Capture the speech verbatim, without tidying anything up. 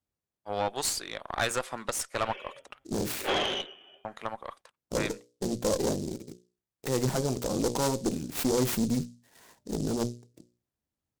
هو بص يعني عايز افهم بس كلامك اكتر، يعني افهم كلامك اكتر فاهمني. انت يعني هي دي حاجة متعلقة بالسي اي سي دي، ان انا